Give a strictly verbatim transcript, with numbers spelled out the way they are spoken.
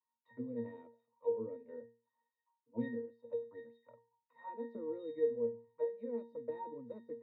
Two and a half, over under. Winners at the Breeders' Cup. God, that's a really good one. You have some bad ones. That's a